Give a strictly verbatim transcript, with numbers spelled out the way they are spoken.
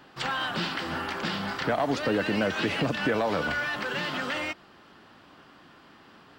Ja avustajakin näytti lattialla olevan.